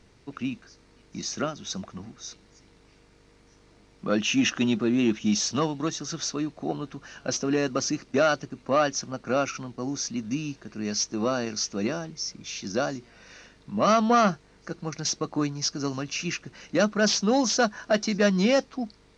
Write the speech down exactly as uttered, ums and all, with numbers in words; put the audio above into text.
крик и сразу сомкнулся. Мальчишка, не поверив ей, снова бросился в свою комнату, оставляя от босых пяток и пальцев на крашеном полу следы, которые, остывая, растворялись и исчезали. «Мама!» — как можно спокойнее сказал мальчишка. «Я проснулся, а тебя нету!»